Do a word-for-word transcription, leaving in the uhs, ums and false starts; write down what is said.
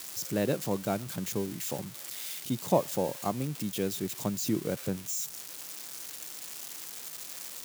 splattered for gun control reform. He called for arming teachers with concealed weapons.